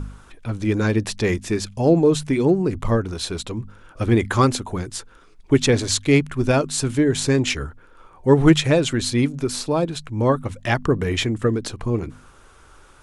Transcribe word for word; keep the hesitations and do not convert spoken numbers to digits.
of the United States is almost the only part of the system, of any consequence, which has escaped without severe censure, or which has received the slightest mark of approbation from its opponent.